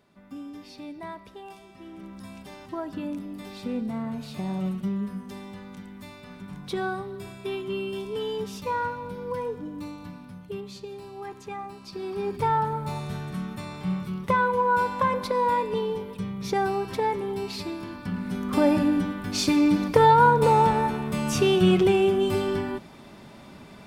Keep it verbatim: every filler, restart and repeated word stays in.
你是那片云，我愿是那小云，终日与你相偎依，于是我将知道，当我伴着你守着你时，会是多么凄厉。